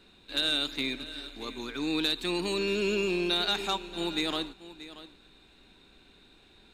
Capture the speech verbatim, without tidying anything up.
آخر وبعولتهن أحق برد